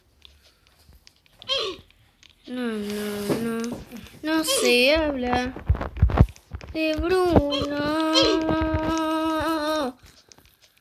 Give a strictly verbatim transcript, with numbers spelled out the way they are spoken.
No, no, no. No se habla de Bruno.